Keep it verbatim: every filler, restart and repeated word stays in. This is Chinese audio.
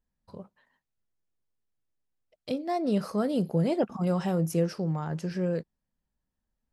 诶，那你和你国内的朋友还有接触吗？就是